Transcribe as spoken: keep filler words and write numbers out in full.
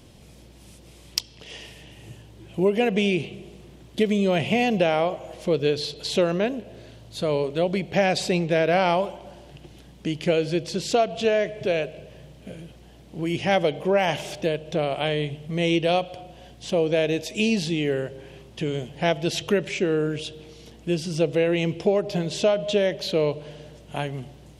We're going to be giving you a handout for this sermon, so they'll be passing that out because it's a subject that uh, we have a graph that uh, I made up so that it's easier to have the scriptures. This is a very important subject, so I'm